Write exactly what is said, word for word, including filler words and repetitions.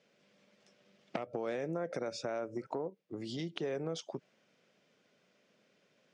Από ένα κρασάδικο βγήκε ένας κουτός